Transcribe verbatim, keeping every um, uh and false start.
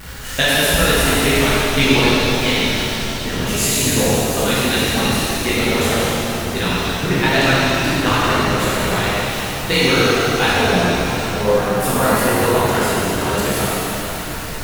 That's what it's going to take like people in, you know, when she's sixteen years old, so like in the twenties, get my motorcycle. You know, at that time, did not have a motorcycle, right? They were at home or somewhere else, they were all dressed and all this good stuff.